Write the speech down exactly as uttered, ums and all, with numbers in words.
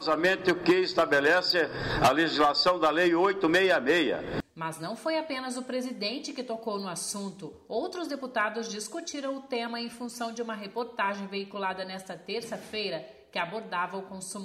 o que estabelece a legislação da Lei oitocentos e sessenta e seis. Mas não foi apenas o presidente que tocou no assunto. Outros deputados discutiram o tema em função de uma reportagem veiculada nesta terça-feira que abordava o consumo